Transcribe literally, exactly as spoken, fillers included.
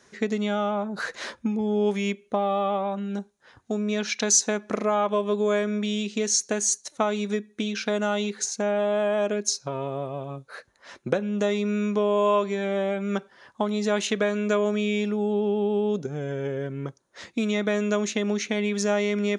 dniach, mówi Pan, umieszczę swe prawo w głębi ich jestestwa i wypiszę na ich sercach. Będę im Bogiem, oni zaś będą mi ludem i nie będą się musieli wzajemnie